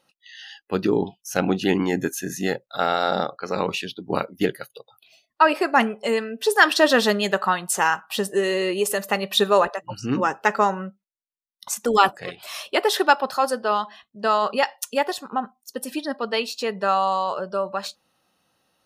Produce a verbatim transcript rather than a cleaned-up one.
podjął samodzielnie decyzję, a okazało się, że to była wielka wtopa. Oj, chyba, ym, przyznam szczerze, że nie do końca przy, y, jestem w stanie przywołać taką, mhm. sytua- taką sytuację. Okay. Ja też chyba podchodzę do, do ja, ja też mam specyficzne podejście do, do właśnie